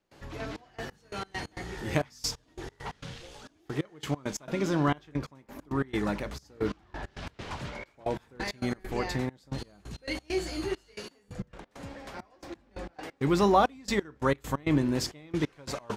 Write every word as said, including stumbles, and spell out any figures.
Yes. Forget which one. It's. I think it's in Ratchet and Clank three, like episode twelve, thirteen, or fourteen, yeah. or something. Yeah. But it is interesting. It was a lot easier to break frame in this game because our